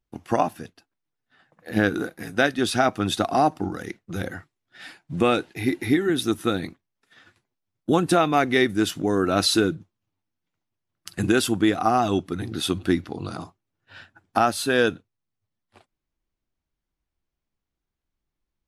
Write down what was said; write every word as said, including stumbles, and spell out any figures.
a prophet. Uh, that just happens to operate there. But he, here is the thing. One time I gave this word, I said, and this will be eye-opening to some people now. I said,